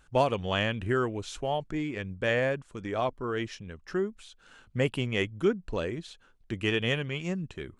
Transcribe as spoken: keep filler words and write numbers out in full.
Bottom land here was swampy and bad for the operation of troops, making a good place to get an enemy into.